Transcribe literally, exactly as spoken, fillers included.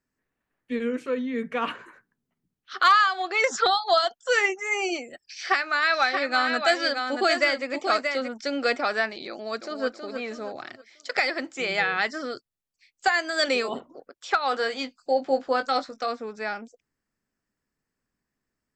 比如说浴缸啊，我跟你说，我最近还蛮爱玩浴缸的，但是不会在这个挑就是真格挑战里用，我就是徒弟的时候玩，就感觉很解压，就是在那里跳着一泼泼泼，到处到处这样子。